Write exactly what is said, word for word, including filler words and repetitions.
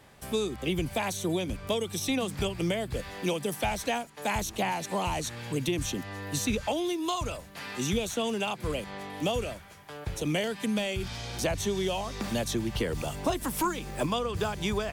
food, and even faster women. Moto Casino's built in America. You know what they're fast at? Fast cash prize redemption. You see, only Moto is U S owned and operated. Moto, it's American made. That's who we are, and that's who we care about. Play for free at moto dot U S.